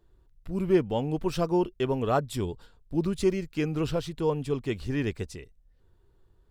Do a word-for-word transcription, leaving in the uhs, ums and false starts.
পূর্বে বঙ্গোপসাগর এবং রাজ্য পুদুচেরির কেন্দ্রশাসিত অঞ্চলকে ঘিরে রেখেছে।